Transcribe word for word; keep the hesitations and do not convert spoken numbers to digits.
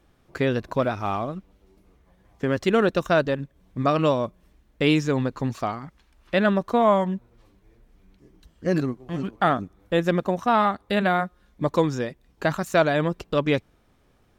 עוקר את כל ההר, ומטיל לו לתוך העדן, אמר לו, איזה הוא מקומך? אין המקום, אין מקום. אה, איזה מקומך, אלא מקום זה. כך עשה להם רבי